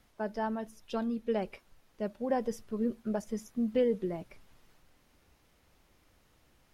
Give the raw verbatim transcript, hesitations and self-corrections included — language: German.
war damals Johnny Black, der Bruder des berühmten Bassisten Bill Black.